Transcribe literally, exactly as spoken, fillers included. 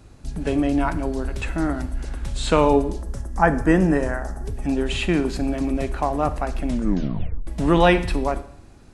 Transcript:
They may not know where to turn. So I've been there in their shoes, and then when they call up, I can relate to what